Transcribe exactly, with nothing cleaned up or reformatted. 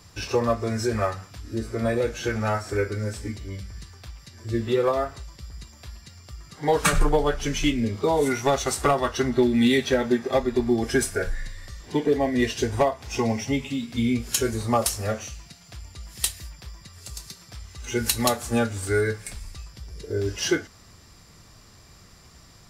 czyszczona benzyna. Jest to najlepszy na srebrne styki. Wybiela. Można próbować czymś innym. To już wasza sprawa, czym to umiejecie, aby, aby to było czyste. Tutaj mamy jeszcze dwa przełączniki i przedwzmacniacz. Przedwzmacniacz z y, trzy.